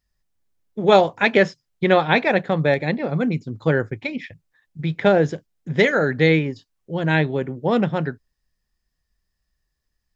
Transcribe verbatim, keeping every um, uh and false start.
Well, I guess, you know, I got to come back. I knew I'm going to need some clarification because there are days when I would one hundred